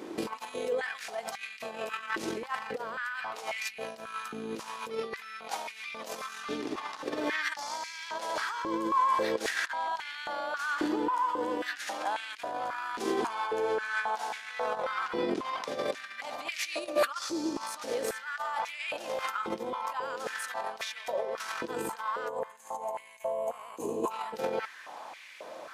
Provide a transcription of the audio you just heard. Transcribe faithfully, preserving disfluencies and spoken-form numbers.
Nevěřím chlapům, co mě sváděj, a holkám, co mě šou na závěj.